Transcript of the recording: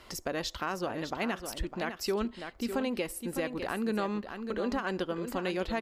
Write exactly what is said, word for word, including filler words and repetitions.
ist bei der Straso eine Weihnachtstütenaktion, die von den Gästen sehr gut angenommen und unter anderem von der J H